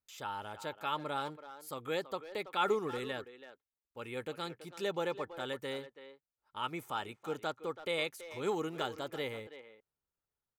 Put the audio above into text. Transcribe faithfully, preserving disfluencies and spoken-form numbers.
शाराच्या काम्रान सगळे तकटे काडून उडयल्यात. पर्यटकांक कितले बरे पडटले ते. आमी फारीक करतात तो टॅक्स खंय व्हरून घालतात रे हे?